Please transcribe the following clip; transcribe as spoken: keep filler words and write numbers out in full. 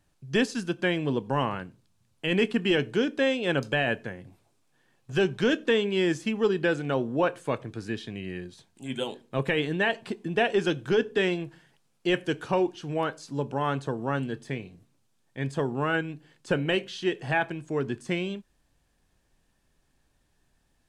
this is the thing with LeBron, and it could be a good thing and a bad thing. The good thing is he really doesn't know what fucking position he is. You don't. Okay, and that and that is a good thing if the coach wants LeBron to run the team and to run, to make shit happen for the team.